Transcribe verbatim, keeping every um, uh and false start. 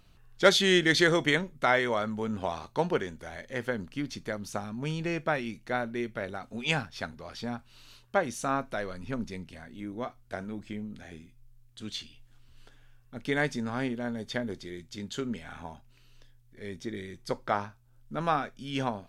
这是历史和平台湾文化广播电台 F M 九七点三，每礼拜一甲礼拜六有影上大声。拜三台湾向前行，由我陈宇钦来主持。啊，今仔真欢喜，咱来请到一个真出名吼，诶，即、这个作家。那么伊吼